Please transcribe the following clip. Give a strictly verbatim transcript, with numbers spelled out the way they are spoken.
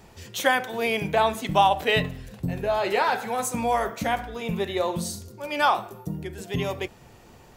trampoline bouncy ball pit. And uh, yeah, if you want some more trampoline videos, let me know. Give this video a big